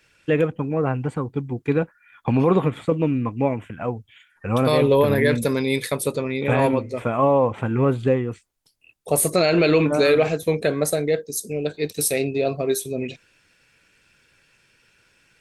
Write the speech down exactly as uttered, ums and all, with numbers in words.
اللي جابت مجموعه هندسه وطب وكده، هم برضه كانوا في صدمه من مجموعهم في الاول، اللي هو انا اه جايب اللي هو انا جايب تمانين. تمانين خمسة وتمانين، ايه العبط فاهم، ده؟ فاه فاللي هو ازاي يا اسطى. خاصة علم علوم تلاقي ف- الواحد فيهم كان مثلا جايب تسعين، يقول لك ايه ال تسعين دي، يا نهار اسود، أنا مش